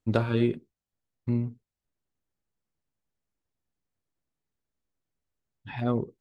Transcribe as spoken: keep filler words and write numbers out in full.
ده حقيقي. مم. حاول.